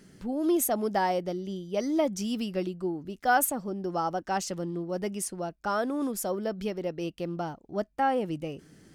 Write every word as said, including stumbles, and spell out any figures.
ಭೂಮಿ ಸಮುದಾಯದಲ್ಲಿ ಎಲ್ಲ ಜೀವಿಗಳಿಗೂ ವಿಕಾಸ ಹೊಂದುವ ಅವಕಾಶವನ್ನು ಒದಗಿಸುವ ಕಾನೂನು ಸೌಲಭ್ಯವಿರಬೇಕೆಂಬ ಒತ್ತಾಯವಿದೆ.